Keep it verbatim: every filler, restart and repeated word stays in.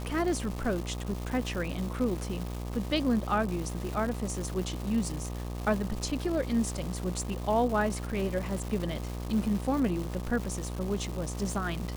Cat is reproached with treachery and cruelty, but Bigland argues that the artifices which it uses are the particular instincts which the all-wise Creator has given it, in conformity with the purposes for which it was designed.